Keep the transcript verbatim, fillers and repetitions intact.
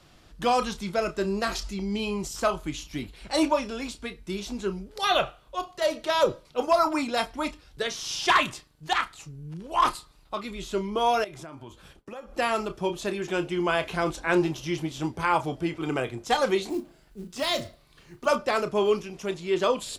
God has developed a nasty, mean, selfish streak. Anybody the least bit decent and wallop, up they go. And what are we left with? The shite. That's what. I'll give you some more examples. Bloke down the pub said he was going to do my accounts and introduce me to some powerful people in American television. Dead. Bloke down the pub, one hundred twenty years old,